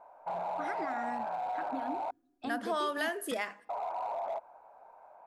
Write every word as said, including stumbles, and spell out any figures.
quá là hấp dẫn. Nó Em phải tiếp thơm tục. lắm chị ạ.